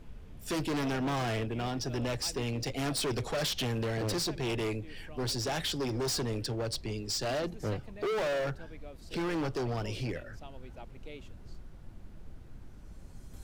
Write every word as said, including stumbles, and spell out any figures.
thinking in their mind and on to the next thing to answer the question they're anticipating versus actually listening to what's being said right. or hearing what they want to hear.